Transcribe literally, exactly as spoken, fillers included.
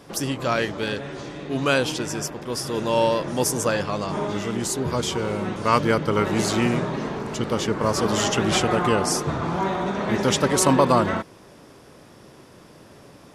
Psychika jakby u mężczyzn jest po prostu no, mocno zajechana. Jeżeli słucha się radia, telewizji, czyta się prasę, to rzeczywiście tak jest. I też takie są badania.